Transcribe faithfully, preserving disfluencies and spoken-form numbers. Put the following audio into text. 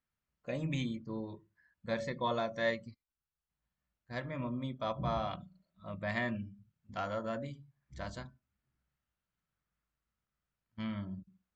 कहीं भी तो घर से कॉल आता है कि घर में मम्मी पापा, अ, बहन, दादा दादी, चाचा। हम्म।